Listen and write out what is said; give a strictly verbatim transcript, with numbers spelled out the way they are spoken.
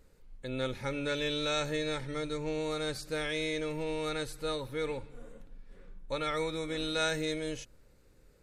إن الحمد لله نحمده ونستعينه ونستغفره ونعوذ بالله من شرور